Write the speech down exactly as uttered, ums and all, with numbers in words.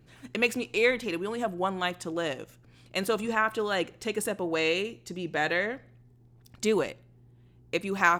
It makes me irritated. We only have one life to live. And so if you have to like take a step away to be better, do it. If you have